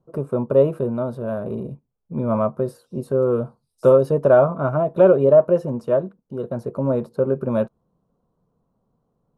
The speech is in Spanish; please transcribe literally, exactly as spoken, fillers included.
que fue un pre-IFES, ¿no? O sea, y mi mamá pues hizo todo ese trabajo, ajá, claro, y era presencial y alcancé como a ir solo el primer